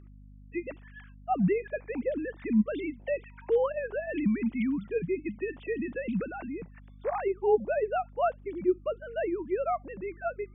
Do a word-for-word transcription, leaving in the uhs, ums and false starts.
आप देख सकते हैं कि हमने सिंपली टेक्स्ट को एज एलिमेंट यूज करके कितने अच्छे डिजाइन बना लिए। सो आई होप गाइस आपको आज की वीडियो पसंद आई होगी और आपने देखा कि